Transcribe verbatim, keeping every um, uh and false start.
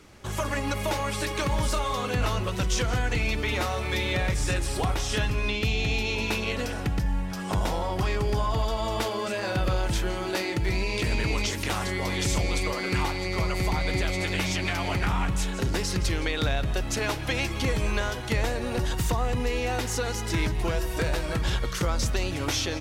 For in the forest it goes on and on, but the journey beyond the exit's what you need. All we won't ever truly be. Give me what you got while your soul is burning hot. You're gonna find the destination now or not. Listen to me, let the tale begin again. Find the answers deep within. Across the ocean